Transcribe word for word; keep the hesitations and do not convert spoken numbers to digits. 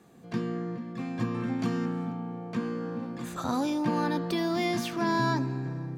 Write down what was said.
If all you wanna do is run,